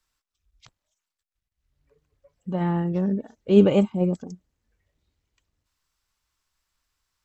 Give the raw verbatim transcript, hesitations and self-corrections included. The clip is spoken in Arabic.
ده جامد. ايه بقى ايه الحاجة طيب؟